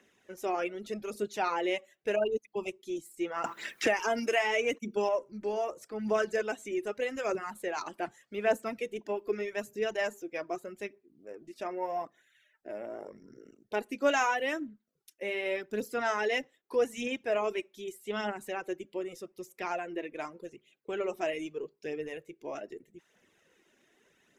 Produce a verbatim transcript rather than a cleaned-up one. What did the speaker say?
non so, in un centro sociale, però io tipo vecchissima, cioè andrei e tipo, boh, sconvolgerla sì, so, prendo e vado una serata, mi vesto anche tipo come mi vesto io adesso, che è abbastanza, eh, diciamo, ehm, particolare, eh, personale, così però vecchissima, una serata tipo nei sottoscala, underground, così, quello lo farei di brutto e vedere tipo la gente tipo